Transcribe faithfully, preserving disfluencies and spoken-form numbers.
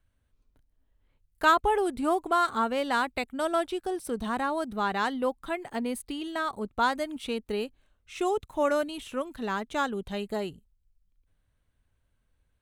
કાપડ ઉદ્યોગમાં આવેલા ટેકનોલોજીકલ સુધારાઓ દ્વારા લોખંડ અને સ્ટીલના ઉત્પાદન ક્ષેત્રે શોધખોળોની શૃંખલા ચાલુ થઈ ગઈ.